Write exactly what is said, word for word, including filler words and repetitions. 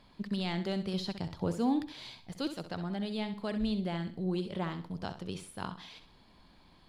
milyen döntéseket hozunk. Ezt úgy szoktam mondani, hogy ilyenkor minden új ránk mutat vissza.